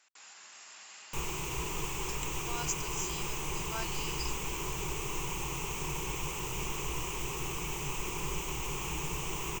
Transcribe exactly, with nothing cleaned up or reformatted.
баста зиверт не болей.